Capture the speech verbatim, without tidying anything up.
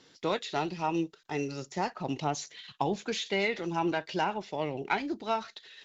Deutschland haben einen Sozialkompass aufgestellt und haben da klare Forderungen eingebracht.